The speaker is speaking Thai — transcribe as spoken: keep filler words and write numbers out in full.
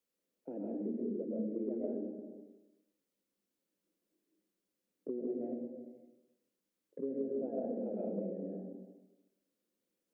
อ่านหนังสือวันนี้หรือยังดูไหมเรื่องการทำอะไรนะ